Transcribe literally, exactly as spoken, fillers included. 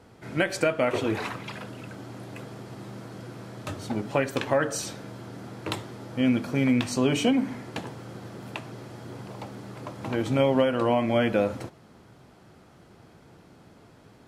Next step actually, so we place the parts in the cleaning solution. There's no right or wrong way to